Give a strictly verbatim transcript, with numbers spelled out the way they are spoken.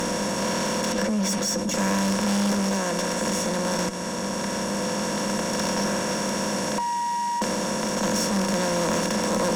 Crisps drive me nuts at the cinema. That's something I want to put on